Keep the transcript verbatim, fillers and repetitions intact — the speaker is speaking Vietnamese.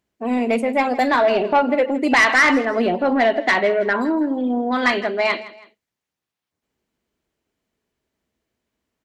Ừ, để xem xem người ta nào bảo hiểm không, thế về công ty bà có ai mình làm bảo hiểm không hay là tất cả đều đóng ngon lành trọn vẹn.